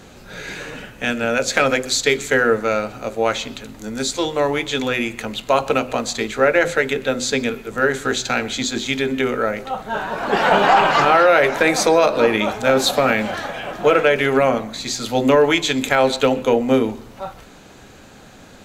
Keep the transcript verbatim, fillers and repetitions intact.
And uh, that's kind of like the state fair of, uh, of Washington. And this little Norwegian lady comes bopping up on stage right after I get done singing it the very first time. She says, "You didn't do it right." All right, thanks a lot, lady. That was fine. What did I do wrong? She says, "Well, Norwegian cows don't go moo."